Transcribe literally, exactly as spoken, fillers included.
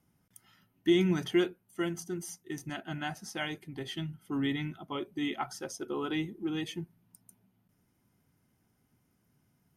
Being literate, for instance, is a necessary condition for reading about the accessibility relation.